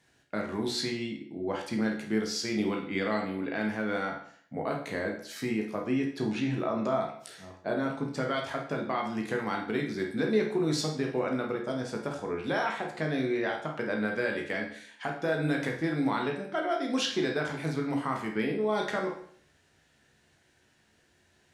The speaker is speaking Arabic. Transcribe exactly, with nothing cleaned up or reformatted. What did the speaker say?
الروسي واحتمال كبير الصيني والإيراني، والآن هذا مؤكد في قضية توجيه الأنظار. أنا كنت تابعت حتى البعض اللي كانوا مع البريكزيت لم يكونوا يصدقوا أن بريطانيا ستخرج، لا أحد كان يعتقد أن ذلك، يعني حتى أن كثير من المعلقين قالوا هذه مشكلة داخل حزب المحافظين، وكان